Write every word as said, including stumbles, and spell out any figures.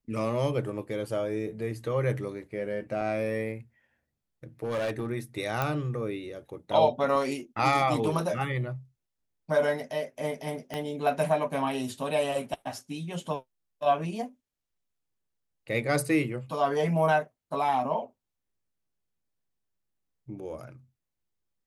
No, no, que tú no quieres saber de, de historia, que lo que quieres estar es por ahí turisteando y acostado Oh, pero y, y, y tú y me... te- vaina. Pero en, en, en, en Inglaterra lo que más hay historia y hay castillos to- todavía. ¿Que hay castillo? Todavía hay monarcas. Claro. Bueno.